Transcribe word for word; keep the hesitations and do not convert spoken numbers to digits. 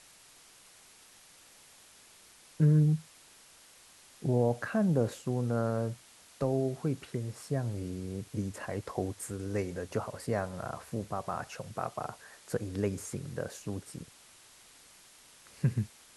嗯，我看的书呢，都会偏向于理财投资类的，就好像啊《富爸爸穷爸爸》这一类型的书籍。